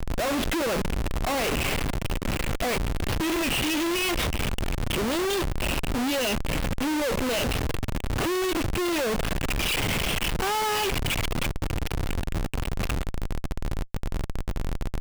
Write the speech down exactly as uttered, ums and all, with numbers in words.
That was good. Alright. Alright. Speed of exceeding me? Really? Yeah. You look next. Cool the field. Alright.